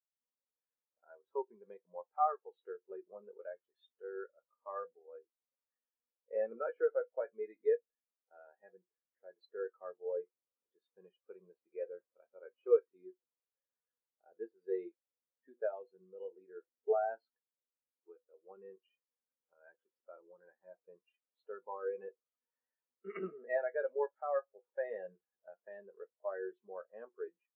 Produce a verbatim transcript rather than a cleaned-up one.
I was hoping to make a more powerful stir plate, one that would actually stir a carboy. And I'm not sure if I've quite made it yet. I uh, haven't tried to stir a carboy. I just finished putting this together, but I thought I'd show it to you. Uh, this is a two thousand milliliter flask with a one inch, uh, actually it's about a one and a half inch stir bar in it. And I got a more powerful fan, a fan that requires more amperage.